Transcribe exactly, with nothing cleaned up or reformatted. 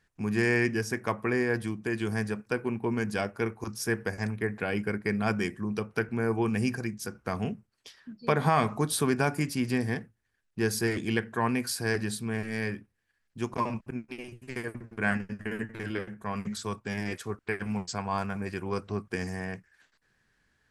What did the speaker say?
मुझे जैसे कपड़े या जूते जो हैं, जब तक उनको मैं जाकर खुद से पहन के ट्राई करके ना देख लूं तब तक मैं वो नहीं खरीद सकता हूं। पर जी। हाँ, कुछ सुविधा की चीजें हैं, जैसे इलेक्ट्रॉनिक्स है जिसमें जो कंपनी के ब्रांडेड इलेक्ट्रॉनिक्स होते हैं, छोटे मोटे सामान हमें जरूरत होते हैं,